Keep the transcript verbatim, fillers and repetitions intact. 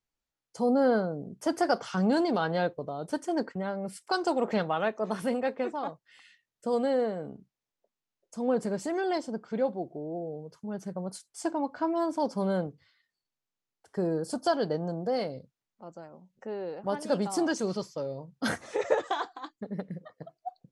저는 채채가 당연히 많이 할 거다. 채채는 그냥 습관적으로 그냥 말할 거다 생각해서 저는 정말 제가 시뮬레이션을 그려보고 정말 제가 막 추측을 막 하면서 저는 그 숫자를 냈는데 맞아요. 그 마치가 미친 한이가 듯이 웃었어요.